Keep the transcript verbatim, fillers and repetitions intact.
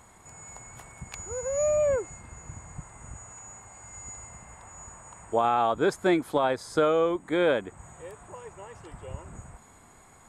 Woohoo! Wow, this thing flies so good. It flies nicely, John.